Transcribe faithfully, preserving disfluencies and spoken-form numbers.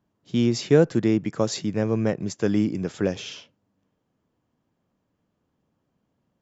he is here today because he never met Mister Lee in the flesh